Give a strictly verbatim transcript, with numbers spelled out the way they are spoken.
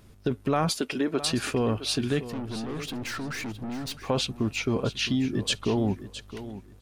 The blasted liberty for selecting the most intrusive means possible to achieve its goal.